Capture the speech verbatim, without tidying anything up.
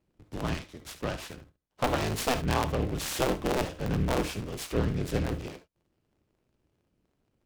blank expression. Ryan said Malvo was so good and emotionless during his interview.